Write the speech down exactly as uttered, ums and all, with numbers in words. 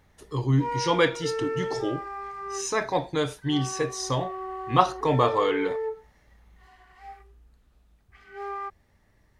Rue Jean-Baptiste Ducrot, cinquante-neuf mille sept cents Marcq-en-Barœul